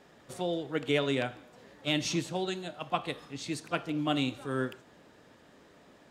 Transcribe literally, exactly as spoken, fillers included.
full regalia, and she's holding a bucket, and she's collecting money for